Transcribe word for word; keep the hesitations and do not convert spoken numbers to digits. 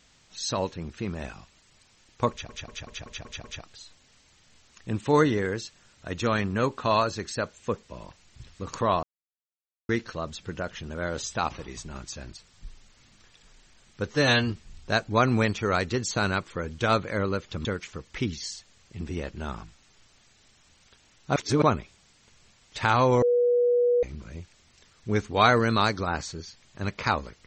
salting female, pork chop, chop, chop, chop, chop, chop, chops. In four years, I joined no cause except football, lacrosse, Greek club's production of Aristophanes nonsense. But then, that one winter, I did sign up for a Dove airlift to search for peace in Vietnam. I was twenty, towering, with wire-rim eyeglasses and a cowlick.